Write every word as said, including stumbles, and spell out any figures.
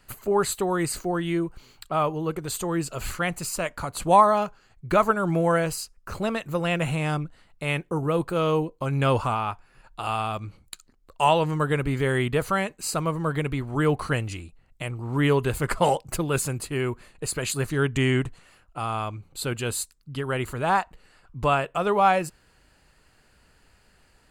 four stories for you. Uh, we'll look at the stories of František Kotswara, Gouverneur Morris, Clement Vallandigham, and Iroko Onoha. Um, all of them are going to be very different. Some of them are going to be real cringy and real difficult to listen to, especially if you're a dude. Um, so just get ready for that. But otherwise,